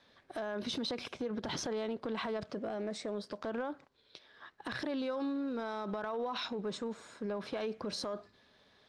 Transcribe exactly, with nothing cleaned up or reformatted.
آه مفيش مشاكل كتير بتحصل، يعني كل حاجة بتبقى ماشية مستقرة. اخر اليوم آه بروح وبشوف لو في اي كورسات